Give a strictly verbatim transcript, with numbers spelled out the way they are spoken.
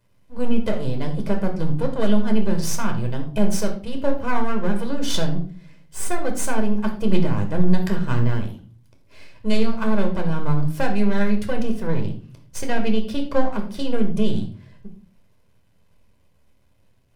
Gunitain ang ikatatlumput walong anibersaryo ng EDSA People Power Revolution sa matsaring aktibidad ang nakahanay. Ngayong araw pa lamang, February twenty-third, sinabi ni Kiko Aquino D.